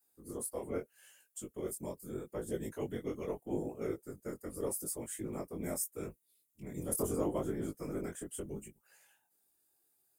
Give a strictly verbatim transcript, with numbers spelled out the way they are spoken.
wzrostowe, czy powiedzmy od października ubiegłego roku te, te, te wzrosty są silne, natomiast inwestorzy zauważyli, że ten rynek się przebudził.